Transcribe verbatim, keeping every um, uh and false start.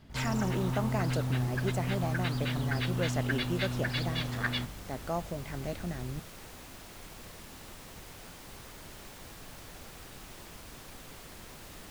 ถ้าน้องอิงต้องการจดหมายที่จะให้แนะนำไปทำงานที่บริษัทอื่นพี่ก็เขียนให้ได้ค่ะแต่ก็คงทำได้เท่านั้น